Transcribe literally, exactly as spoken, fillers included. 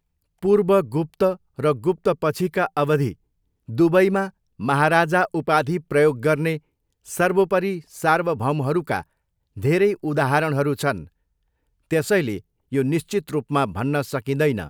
पूर्व गुप्त र गुप्तपछिका अवधि दुवैमा महाराजा उपाधि प्रयोग गर्ने सर्वोपरि सार्वभौमहरूका धेरै उदाहरणहरू छन्, त्यसैले यो निश्चित रूपमा भन्न सकिँदैन।